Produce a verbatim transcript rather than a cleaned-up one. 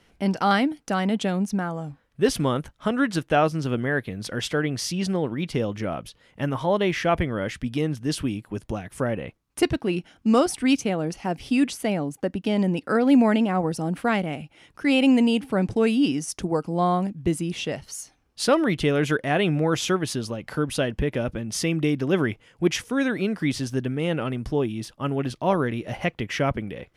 And I'm Dinah Jones-Mallow. This month, hundreds of thousands of Americans are starting seasonal retail jobs, and the holiday shopping rush begins this week with Black Friday. Typically, most retailers have huge sales that begin in the early morning hours on Friday, creating the need for employees to work long, busy shifts. Some retailers are adding more services like curbside pickup and same-day delivery, which further increases the demand on employees on what is already a hectic shopping day.